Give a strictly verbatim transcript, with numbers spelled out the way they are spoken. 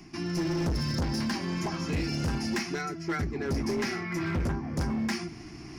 See? Now tracking everything out.